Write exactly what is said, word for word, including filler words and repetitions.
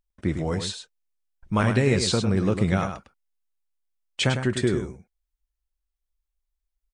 Happy voice. My day is suddenly looking up. Chapter two.